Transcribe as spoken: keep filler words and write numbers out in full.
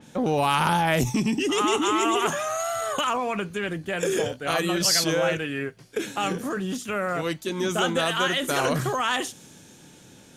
Why? I, I, I don't want to do it again, Salty. I'm not like, gonna lie to you. I'm pretty sure. We can use another I, It's tower. Gonna crash.